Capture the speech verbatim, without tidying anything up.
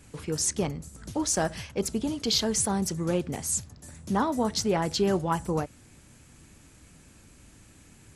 off your skin. Also, it's beginning to show signs of redness. Now watch the Igea wipe away.